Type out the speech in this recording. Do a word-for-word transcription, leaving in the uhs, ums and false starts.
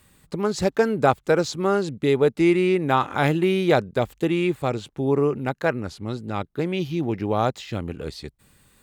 تم حض ہٮ۪کن دفترس منٛز بےٚ وتیری، نااہلی، یا دفتری فرض پوٗرٕ نہٕ کرنس منٛز ناکٲمی ہی وجوٗحات شٲمِل ٲسِتھ ۔